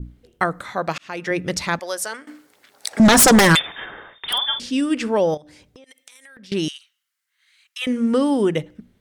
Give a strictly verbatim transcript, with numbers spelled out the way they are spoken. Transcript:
our carbohydrate metabolism. Muscle mass, huge role in energy, in mood,